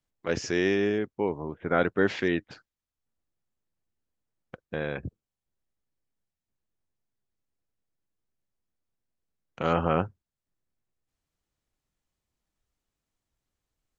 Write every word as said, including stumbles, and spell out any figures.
Vai ser, pô, o cenário perfeito. É, aham.